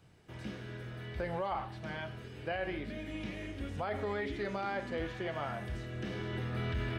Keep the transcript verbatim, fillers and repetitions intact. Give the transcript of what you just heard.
Thing rocks, man. That easy. Micro H D M I to H D M I.